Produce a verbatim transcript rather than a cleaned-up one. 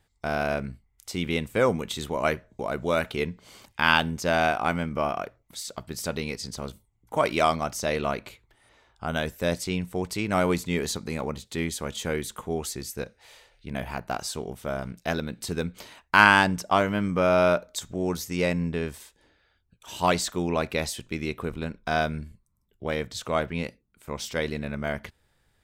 um, T V and film, which is what I what I work in. And uh, I remember I, I've been studying it since I was quite young. I'd say like, I don't know, thirteen, fourteen. I always knew it was something I wanted to do, so I chose courses that, you know, had that sort of um, element to them. And I remember towards the end of high school, I guess would be the equivalent um, way of describing it for Australian and American.